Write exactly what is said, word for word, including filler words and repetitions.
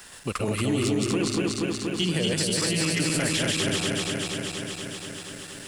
Well, he was he had